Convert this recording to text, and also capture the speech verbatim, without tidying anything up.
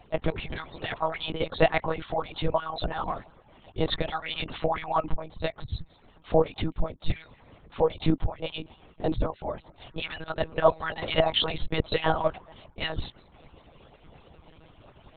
and computer will never read exactly forty-two miles an hour. It's going to read forty-one point six, forty-two point two, forty-two point eight, and so forth, even though the number that it actually spits out is